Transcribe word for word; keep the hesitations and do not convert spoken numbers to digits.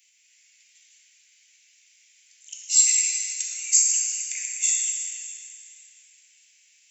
сериал на твоей стороне первый сезон.